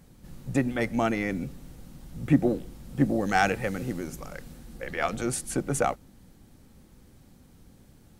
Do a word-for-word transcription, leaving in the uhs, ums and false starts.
didn't make money, and people people were mad at him, and he was like, maybe I'll just sit this out.